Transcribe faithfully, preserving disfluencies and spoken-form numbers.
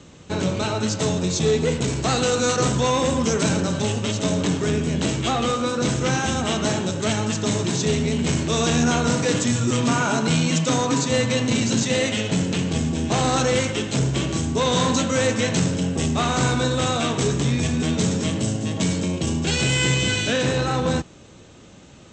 The mouth is slowly shaking. I look at a boulder and the boulder slowly breaking. I look at the ground and the ground slowly shaking. Oh, and I look at you, my knees slowly shaking, knees are shaking, heart aching, bones are breaking. I'm in love with you.